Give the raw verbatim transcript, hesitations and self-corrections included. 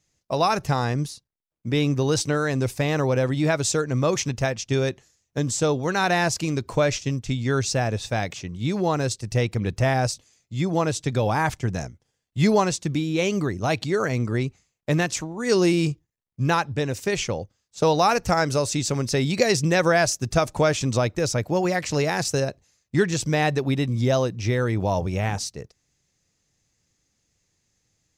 a lot of times, being the listener and the fan or whatever, you have a certain emotion attached to it. And so we're not asking the question to your satisfaction. You want us to take them to task. You want us to go after them. You want us to be angry like you're angry. And that's really not beneficial. So a lot of times I'll see someone say, you guys never ask the tough questions like this. Like, well, we actually asked that. You're just mad that we didn't yell at Jerry while we asked it.